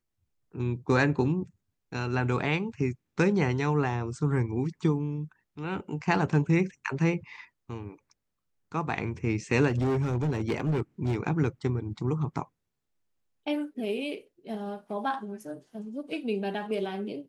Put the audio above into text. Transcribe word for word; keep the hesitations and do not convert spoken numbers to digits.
Ừ, tụi anh cũng ờ, làm đồ án thì tới nhà nhau làm xong rồi ngủ chung, nó khá là thân thiết. Anh thấy ừ, có bạn thì sẽ là vui hơn, với lại giảm được nhiều áp lực cho mình trong lúc học tập. Em thấy ờ, có bạn nó rất giúp ích mình, và đặc biệt là những